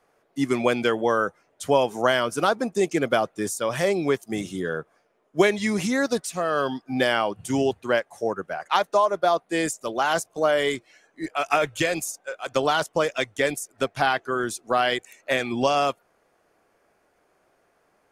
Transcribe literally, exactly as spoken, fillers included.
even when there were twelve rounds. And I've been thinking about this, so hang with me here. When you hear the term now dual threat quarterback, I've thought about this the last play uh, against uh, the last play against the Packers, right? And Love